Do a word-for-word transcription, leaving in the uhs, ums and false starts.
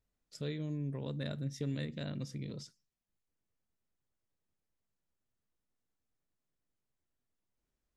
Soy un robot de atención médica, no sé qué cosa.